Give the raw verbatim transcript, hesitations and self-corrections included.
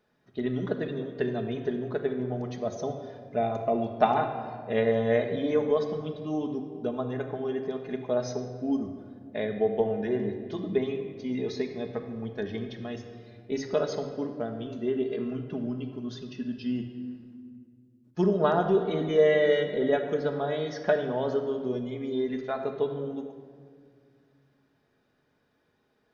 Porque ele nunca teve nenhum treinamento, ele nunca teve nenhuma motivação pra pra lutar. É, e eu gosto muito do, do- da maneira como ele tem aquele coração puro, é, bobão dele. Tudo bem que eu sei que não é pra muita gente, mas esse coração puro pra mim dele é muito único no sentido de, por um lado, ele é, ele é a coisa mais carinhosa do, do anime e ele trata todo mundo